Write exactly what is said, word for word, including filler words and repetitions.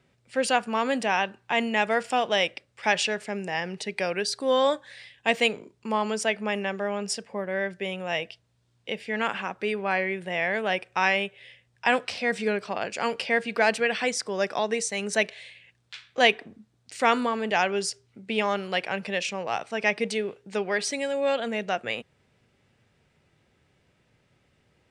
First off, mom and dad, I never felt like pressure from them to go to school. I think mom was like my number one supporter of being like, if you're not happy, why are you there? Like, I I don't care if you go to college. I don't care if you graduate high school. Like, all these things, like, like from mom and dad was beyond, like, unconditional love. Like, I could do the worst thing in the world and they'd love me.